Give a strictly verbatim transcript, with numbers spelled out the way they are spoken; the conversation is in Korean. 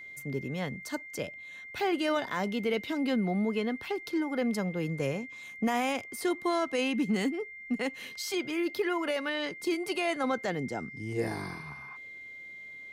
말씀드리면 첫째, 팔 개월 아기들의 평균 몸무게는 팔 킬로그램 정도인데 나의 슈퍼 베이비는 십일 킬로그램을 진지게 넘었다는 점. 이야.